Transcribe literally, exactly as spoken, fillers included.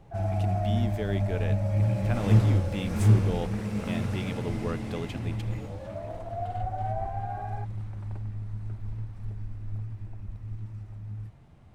we can be very good at, kind of like you, being frugal and being able to work diligently.